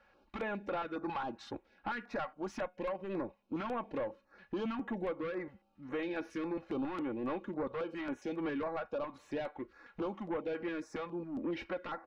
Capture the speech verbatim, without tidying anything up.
para a entrada do Madison. Ah, Thiago, você aprova ou não? Não aprovo. E não que o Godoy venha sendo um fenômeno, não que o Godoy venha sendo o melhor lateral do século, não que o Godoy venha sendo um, um espetáculo.